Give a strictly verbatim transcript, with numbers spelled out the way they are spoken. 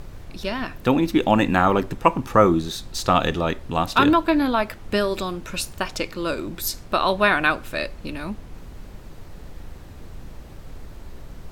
Yeah. Don't we need to be on it now? Like, the proper pros started, like, last year. I'm not going to, like, build on prosthetic lobes, but I'll wear an outfit, you know?